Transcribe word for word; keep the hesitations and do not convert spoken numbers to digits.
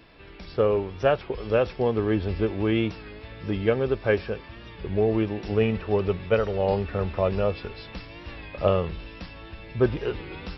So that's, that's one of the reasons that we, the younger the patient, the more we lean toward the better long-term prognosis. Um, but